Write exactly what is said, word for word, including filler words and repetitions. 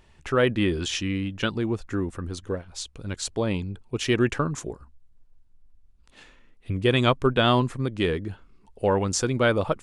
To her ideas, she gently withdrew from his grasp and explained what she had returned for. In getting up or down from the gig, or when sitting by the hut